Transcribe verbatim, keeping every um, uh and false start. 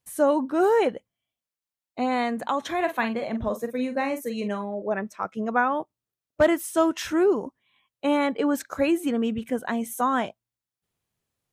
So good. And I'll try to find it and post it for you guys so you know what I'm talking about. But it's so true. And it was crazy to me because I saw it